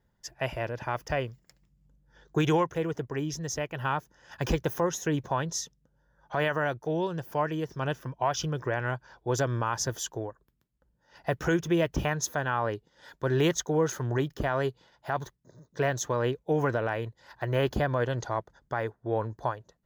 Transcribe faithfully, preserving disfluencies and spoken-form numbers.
ahead at half-time. Gweedore played with a breeze in the second half and kicked the first three points. However, a goal in the fortieth minute from Oisín McGrenna was a massive score. It proved to be a tense finale, but late scores from Reid Kelly helped Glen Swilly over the line and they came out on top by one point.